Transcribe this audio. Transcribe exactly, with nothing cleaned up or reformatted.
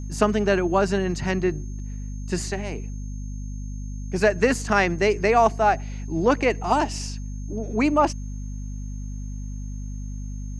something that it wasn't intended to say. Because at this time, they, they all thought, look at us. We must